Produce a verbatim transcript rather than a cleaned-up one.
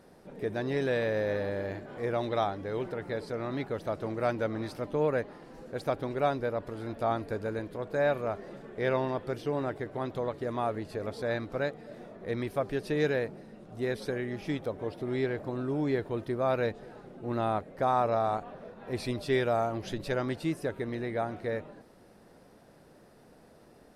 Che Daniele era un grande, oltre che essere un amico è stato un grande amministratore, è stato un grande rappresentante dell'entroterra, era una persona che quando la chiamavi c'era sempre e mi fa piacere di essere riuscito a costruire con lui e coltivare una cara e sincera, una sincera amicizia che mi lega anche